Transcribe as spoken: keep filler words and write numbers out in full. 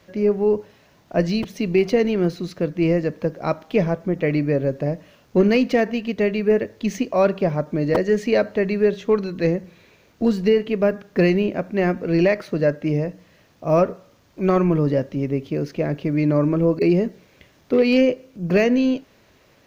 है वो अजीब सी बेचैनी महसूस करती है जब तक आपके हाथ में टेडी बेयर रहता है। वो नहीं चाहती कि टेडी बेयर किसी और के हाथ में जाए। जैसे ही आप टेडी बेयर छोड़ देते हैं उस देर के बाद ग्रैनी अपने आप रिलैक्स हो जाती है और नॉर्मल हो जाती है। देखिए उसकी आंखें भी नॉर्मल हो गई है। तो ये ग्रैनी